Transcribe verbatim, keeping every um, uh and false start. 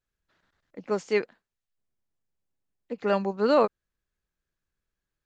Aquilo, se... Aquilo é um bebedouro.